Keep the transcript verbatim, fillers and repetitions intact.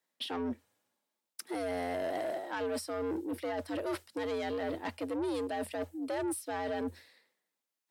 som eh, Alvesson med flera tar upp när det gäller akademin, därför att den sfären